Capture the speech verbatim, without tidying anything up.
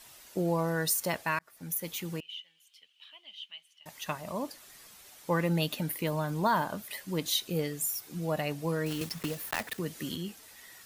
or step back from situations to punish my stepchild or to make him feel unloved, which is what I worried the effect would be.